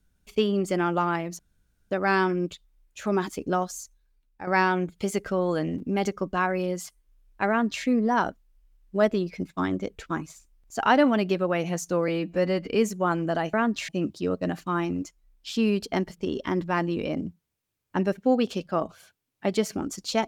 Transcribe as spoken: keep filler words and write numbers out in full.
themes in our lives around traumatic loss, around physical and medical barriers, around true love, whether you can find it twice. So I don't want to give away her story, but it is one that I think you're going to find huge empathy and value in. And before we kick off, I just want to check